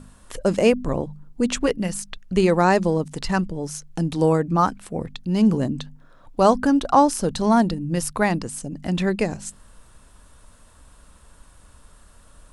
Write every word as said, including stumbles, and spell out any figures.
of April, which witnessed the arrival of the Temples and Lord Montfort in England, welcomed also to London Miss Grandison and her guests.